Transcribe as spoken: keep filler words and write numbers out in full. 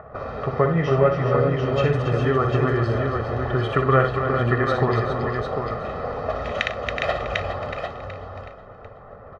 то пониже, желательно пониже части сделать вырез, то есть убрать через кожу.